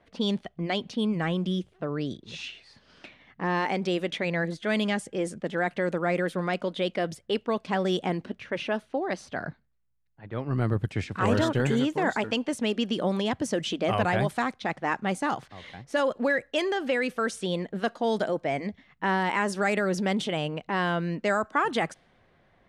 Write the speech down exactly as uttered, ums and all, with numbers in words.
fifteenth, nineteen ninety-three. Jeez. Uh, and David Traynor, who's joining us, is the director. The writers were Michael Jacobs, April Kelly, and Patricia Forrester. I don't remember Patricia Forrester. I don't either. Forrester. I think this may be the only episode she did, oh, okay. but I will fact check that myself. Okay. So we're in the very first scene, the cold open. Uh, as Ryder was mentioning, um, there are projects